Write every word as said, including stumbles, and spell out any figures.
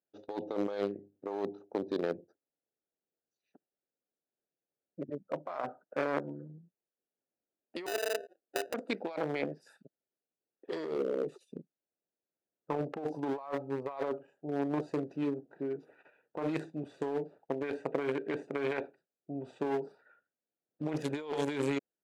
Ou também para outro continente? Opa, hum, eu particularmente eh, estou um pouco do lado dos árabes no, no sentido que quando isso começou, quando esse, traje- esse trajeto começou, muitos deles diziam